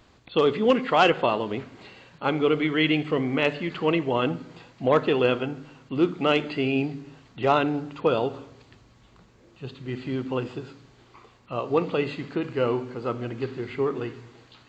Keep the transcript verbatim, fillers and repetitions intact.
So if you want to try to follow me, I'm going to be reading from Matthew twenty-one, Mark eleven, Luke nineteen, John twelve, just to be a few places. Uh, one place you could go, because I'm going to get there shortly,